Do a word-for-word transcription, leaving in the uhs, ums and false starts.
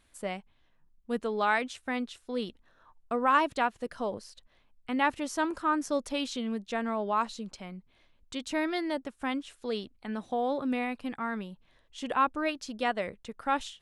with a large French fleet, arrived off the coast, and after some consultation with General Washington, determined that the French fleet and the whole American army should operate together to crush